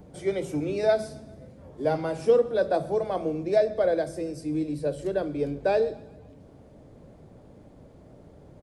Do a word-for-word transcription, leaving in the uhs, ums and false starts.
Naciones Unidas, la mayor plataforma mundial para la sensibilización ambiental